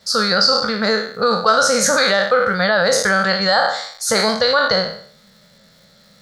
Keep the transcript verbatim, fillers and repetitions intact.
subió su primer, uh, cuando se hizo viral por primera vez, pero en realidad, según tengo entendido,